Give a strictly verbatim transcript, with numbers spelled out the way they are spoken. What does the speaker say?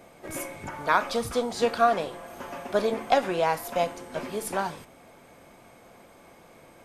not just in Zircane, but in every aspect of his life.